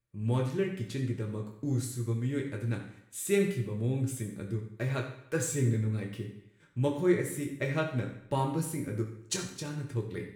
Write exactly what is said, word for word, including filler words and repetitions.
Modular ꯀꯤꯆꯟꯒꯤꯗꯃꯛ ꯎ-ꯁꯨꯕ ꯃꯤꯑꯣꯏ ꯑꯗꯨꯅ ꯁꯦꯝꯈꯤꯕ ꯃꯑꯣꯡꯁꯤꯡ ꯑꯗꯨ ꯑꯩꯍꯥꯛ ꯇꯁꯦꯡꯅ ꯅꯨꯡꯉꯥꯏꯈꯤ ꯫ ꯃꯈꯣꯏ ꯑꯁꯤ ꯑꯩꯍꯥꯛꯅ ꯄꯥꯝꯕꯁꯤꯡ ꯑꯗꯨ ꯆꯞ ꯆꯥꯅ ꯊꯣꯛꯂꯦ ꯫